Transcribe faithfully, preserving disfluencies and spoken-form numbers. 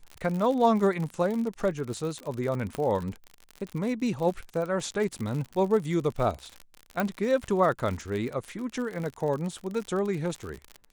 can no longer inflame the prejudices of the uninformed, it may be hoped that our statesmen will review the past and give to our country a future in accordance with its early history,